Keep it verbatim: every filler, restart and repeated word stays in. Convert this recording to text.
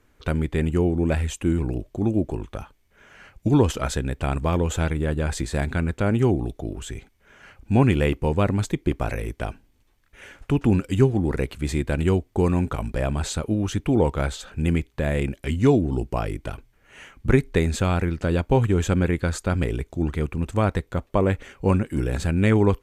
mutta miten joulu lähestyy luukku luukulta. Ulos asennetaan valosarja ja sisään kannetaan joulukuusi. Moni leipoo varmasti pipareita. Tutun joulurekvisiitan joukkoon on kampeamassa uusi tulokas, nimittäin joulupaita. Brittein saarilta ja Pohjois-Amerikasta meille kulkeutunut vaatekappale on yleensä neulottu